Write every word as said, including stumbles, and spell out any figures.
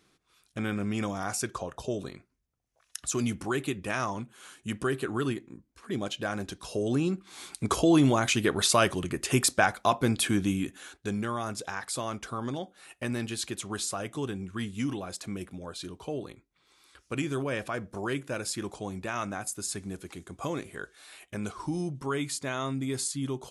and an amino acid called choline. So when you break it down, you break it really pretty much down into choline, and choline will actually get recycled. It gets takes back up into the, the neuron's axon terminal and then just gets recycled and reutilized to make more acetylcholine. But either way, if I break that acetylcholine down, that's the significant component here. And the who breaks down the acetylcholine